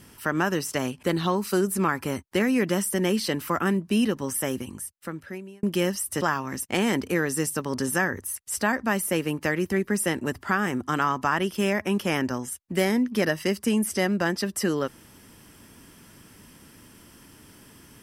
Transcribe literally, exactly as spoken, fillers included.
For Mother's Day, then Whole Foods Market. They're your destination for unbeatable savings. From premium gifts to flowers and irresistible desserts. Start by saving thirty-three percent with Prime on all body care and candles. Then get a fifteen stem bunch of tulips.